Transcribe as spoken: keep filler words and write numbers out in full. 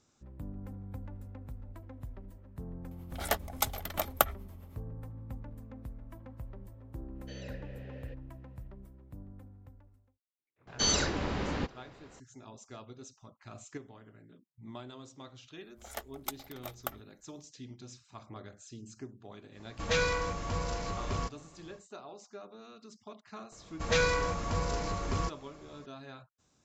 dreiundvierzigsten Ausgabe des Podcasts Gebäudewende. Mein Name ist Markus Streditz und ich gehöre zum Redaktionsteam des Fachmagazins Gebäudeenergie. Das ist die letzte Ausgabe des Podcasts für dieses Jahr. Da wollen wir daher